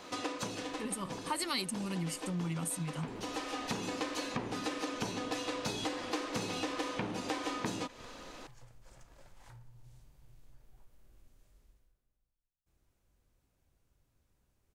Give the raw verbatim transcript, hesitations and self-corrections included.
그래서 하지만 이 동물은 육식동물이 맞습니다.